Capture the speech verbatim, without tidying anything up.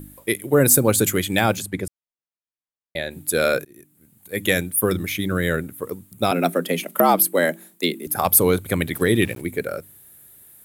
it, we're in a similar situation now just because, and uh, again, for the machinery or for not enough rotation of crops where the, the topsoil is becoming degraded and we could uh,